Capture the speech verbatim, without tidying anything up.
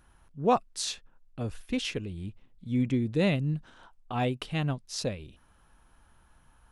What officially you do then, I cannot say.